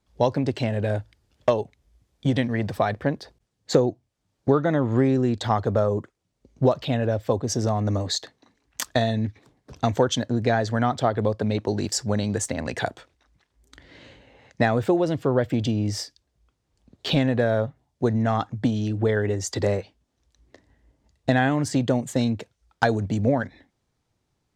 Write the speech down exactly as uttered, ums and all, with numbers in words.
welcome to Canada. Oh, you didn't read the fine print? So we're going to really talk about what Canada focuses on the most. And unfortunately, guys, we're not talking about the Maple Leafs winning the Stanley Cup. Now, if it wasn't for refugees, Canada would not be where it is today. And I honestly don't think I would be born.